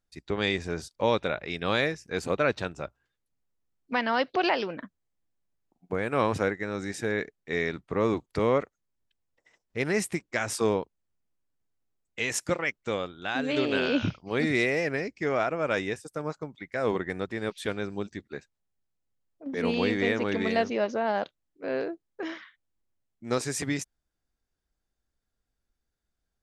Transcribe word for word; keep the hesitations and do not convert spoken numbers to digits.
Si tú me dices otra y no es, es otra chanza. Bueno, voy por la luna. Bueno, vamos a ver qué nos dice el productor. En este caso, es correcto, la Sí. luna. Muy bien, ¿eh? Qué bárbara. Y esto está más complicado porque no tiene opciones múltiples. Pero muy Sí, bien, pensé muy que me las bien. ibas a dar. Eh, No sé si viste